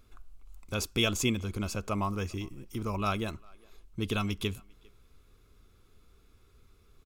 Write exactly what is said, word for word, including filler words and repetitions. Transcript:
det här spelsinnet att kunna sätta Mandrex i, i bra lägen. Vilket han vilket